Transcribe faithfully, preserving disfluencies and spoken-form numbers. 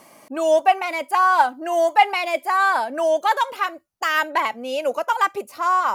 หนูเป็นแมเนเจอร์หนูเป็นแมเนเจอร์หนูก็ต้องทำตามแบบนี้หนูก็ต้องรับผิดชอบ